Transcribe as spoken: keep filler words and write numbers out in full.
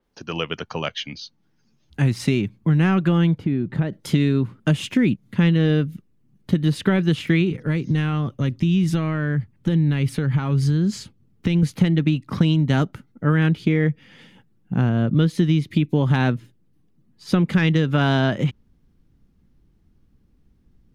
to deliver the collections. I see. We're now going to cut to a street, kind of to describe the street right now. Like, these are the nicer houses. Things tend to be cleaned up around here. Uh, most of these people have some kind of uh,